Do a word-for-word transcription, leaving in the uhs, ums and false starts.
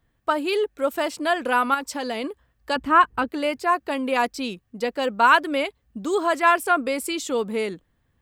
पहिल professional drama छलनि कथा अकलेचा कंड्याची जकर बादमे दू हजार सँ बेसी शो भेल।